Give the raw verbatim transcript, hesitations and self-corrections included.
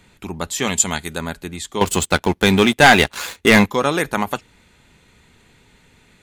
turbazione, insomma, che da martedì scorso sta colpendo l'Italia, è ancora allerta, ma faccio